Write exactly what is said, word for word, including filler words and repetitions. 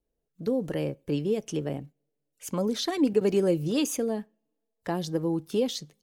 Доброе, приветливое. С малышами говорила весело, каждого утешит